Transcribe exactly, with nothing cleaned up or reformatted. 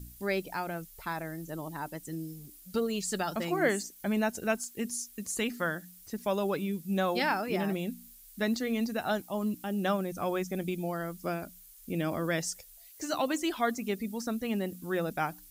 break out of patterns and old habits and beliefs about things. Of course. I mean, that's, that's, it's, it's safer to follow what you know. Yeah, oh, yeah. You know what I mean? Venturing into the un- unknown is always going to be more of a, you know, a risk. Because it's obviously hard to give people something and then reel it back.